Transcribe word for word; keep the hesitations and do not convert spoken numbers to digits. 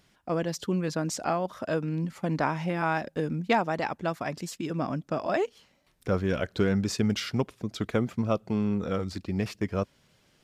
Aber das tun wir sonst auch. Ähm, von daher ähm, ja, war der Ablauf eigentlich wie immer. Und bei euch? Da wir aktuell ein bisschen mit Schnupfen zu kämpfen hatten, äh, sind die Nächte gerade